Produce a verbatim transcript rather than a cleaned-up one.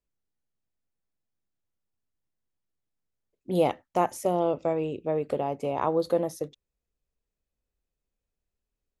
Yeah, that's a very, very good idea. I was gonna suggest